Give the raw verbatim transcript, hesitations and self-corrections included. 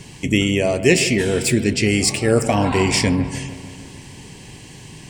The uh, this year through the Jays Care Foundation,